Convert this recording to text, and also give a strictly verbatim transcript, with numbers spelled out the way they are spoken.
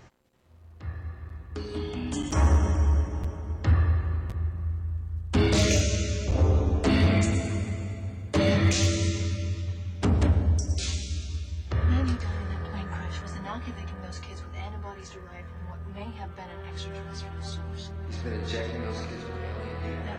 Inoculating those kids with antibodies derived from what may have been an extraterrestrial source. He's been injecting those kids with alien D N A.